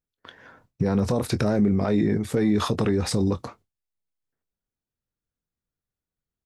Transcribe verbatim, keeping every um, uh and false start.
يعني تعرف تتعامل مع أي في أي خطر يحصل لك.